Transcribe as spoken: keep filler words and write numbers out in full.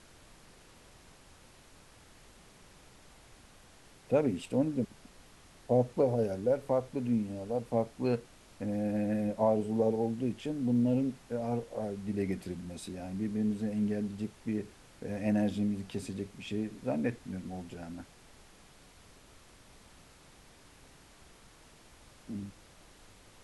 Tabii işte onu diyorum. Farklı hayaller, farklı dünyalar, farklı e, arzular olduğu için bunların e, ar- ar- dile getirilmesi, yani birbirimizi engelleyecek bir e, enerjimizi kesecek bir şey zannetmiyorum olacağını. Hı.